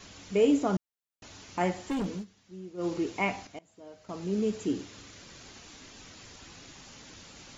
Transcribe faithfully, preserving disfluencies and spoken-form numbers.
Based on that, I think we will react as a community.